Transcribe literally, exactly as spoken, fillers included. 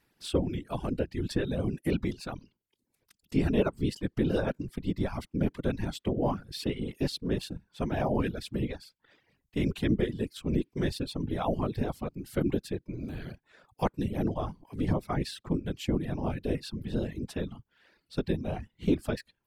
Sony og Honda, de vil til at lave en elbil sammen. De har netop vist lidt billeder af den, fordi de har haft den med på den her store C E S-messe, som er over i Las Vegas. Det er en kæmpe elektronikmesse, som bliver afholdt her fra den femte til den ottende januar, og vi har faktisk kun den syvende januar i dag, som vi sidder og indtaler. Så den er helt frisk